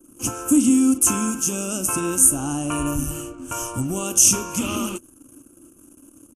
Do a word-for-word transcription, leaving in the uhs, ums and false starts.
for you to just decide on what you're gonna